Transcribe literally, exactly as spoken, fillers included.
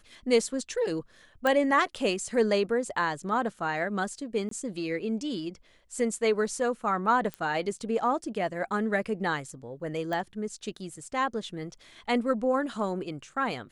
This was true, but in that case her labors as modifier must have been severe indeed, since they were so far modified as to be altogether unrecognizable when they left Miss Chickie's establishment and were borne home in triumph,